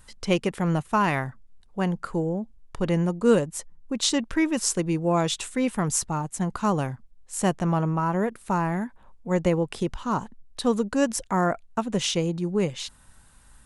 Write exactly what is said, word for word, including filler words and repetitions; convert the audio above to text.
take it from the fire. When cool, put in the goods, which should previously be washed free from spots and color. Set them on a moderate fire where they will keep hot till the goods are of the shade you wish.